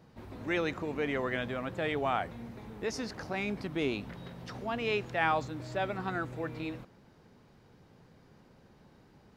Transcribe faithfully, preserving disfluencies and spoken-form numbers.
Really cool video we're going to do. I'm going to tell you why. This is claimed to be twenty-eight thousand seven hundred fourteen